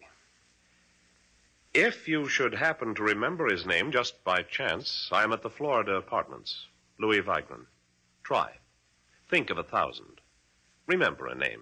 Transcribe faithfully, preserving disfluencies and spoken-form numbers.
If you should happen to remember his name just by chance, I am at the Florida Apartments. Louis Weigman. Try. Think of a thousand. Remember a name.